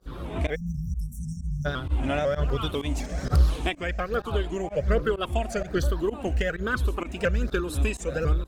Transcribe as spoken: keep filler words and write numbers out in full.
Non avevamo potuto vincere. Ecco, hai parlato del gruppo, proprio la forza di questo gruppo che è rimasto praticamente lo stesso dell'anno